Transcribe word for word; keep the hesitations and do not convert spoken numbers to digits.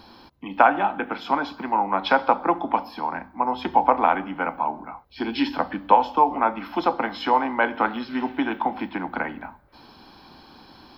In Italia le persone esprimono una certa preoccupazione, ma non si può parlare di vera paura. Si registra piuttosto una diffusa apprensione in merito agli sviluppi del conflitto in Ucraina.